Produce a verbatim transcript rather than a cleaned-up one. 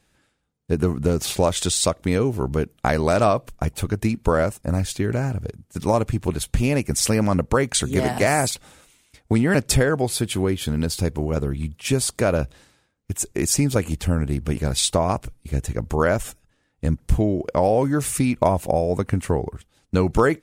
The, the slush just sucked me over, but I let up, I took a deep breath, and I steered out of it. A lot of people just panic and slam on the brakes or yes. give it gas. When you're in a terrible situation in this type of weather, you just got to, it's it seems like eternity, but you got to stop, you got to take a breath, and pull all your feet off all the controllers. No brake,